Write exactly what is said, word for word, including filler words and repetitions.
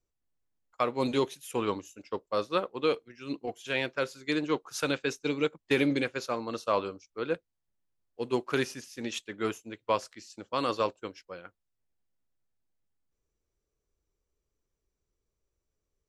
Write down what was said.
Karbondioksit soluyormuşsun çok fazla. O da vücudun oksijen yetersiz gelince o kısa nefesleri bırakıp derin bir nefes almanı sağlıyormuş böyle. O da o kriz hissini işte göğsündeki baskı hissini falan azaltıyormuş bayağı.